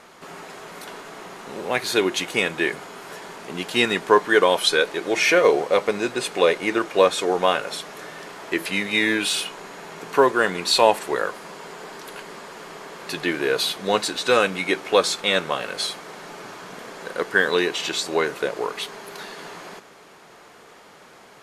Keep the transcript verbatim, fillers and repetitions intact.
like I said, what you can do, and you key in the appropriate offset, it will show up in the display either plus or minus. If you use the programming software to do this, once it's done, you get plus and minus. Apparently, it's just the way that that works.